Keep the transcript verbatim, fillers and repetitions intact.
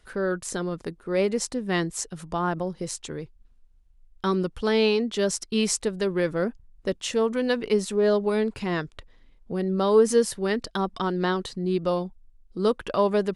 occurred some of the greatest events of Bible history. On the plain just east of the river, the children of Israel were encamped when Moses went up on Mount Nebo, looked over the